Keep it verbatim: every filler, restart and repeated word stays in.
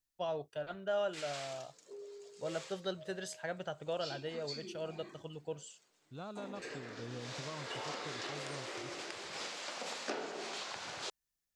والكلام ده، ولا ولا بتفضل بتدرس الحاجات بتاع التجاره العاديه، والاتش ار ده بتاخد له كورس؟ لا لا لا بت... ده انت بقى وانت تدخل الكورس ده ما بتاخدش.